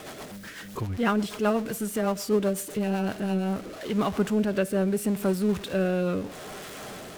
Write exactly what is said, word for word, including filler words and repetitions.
Korrekt. Ja, und ich glaube, es ist ja auch so, dass er äh, eben auch betont hat, dass er ein bisschen versucht, äh,